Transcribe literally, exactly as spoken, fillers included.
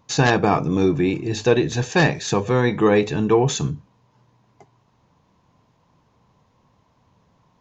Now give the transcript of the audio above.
say about the movie is that its effects are very great and awesome.